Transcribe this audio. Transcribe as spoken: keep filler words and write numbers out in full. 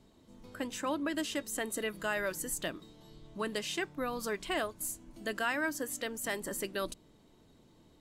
Controlled by the ship's sensitive gyro system. When the ship rolls or tilts, the gyro system sends a signal